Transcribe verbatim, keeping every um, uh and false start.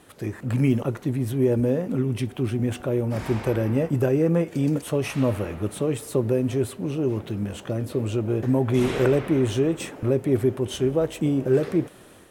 tych gmin. Aktywizujemy ludzi, którzy mieszkają na tym terenie i dajemy im coś nowego, coś, co będzie służyło tym mieszkańcom, żeby mogli lepiej żyć, lepiej wypoczywać i lepiej